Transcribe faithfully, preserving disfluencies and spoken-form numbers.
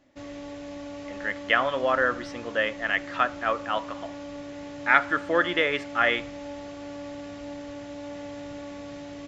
and drink a gallon of water every single day, and I cut out alcohol. After forty days, I